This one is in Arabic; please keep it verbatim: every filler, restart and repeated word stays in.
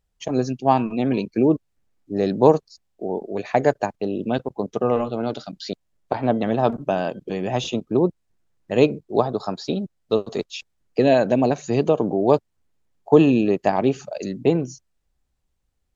لازم طبعا نعمل انكلود للبورت و- والحاجه بتاعت المايكرو كنترولر اللي هو ثمانية وخمسين، فاحنا بنعملها ب- بهاش انكلود ريج واحد وخمسين دوت اتش كده. ده ملف هيدر جواه كل تعريف البنز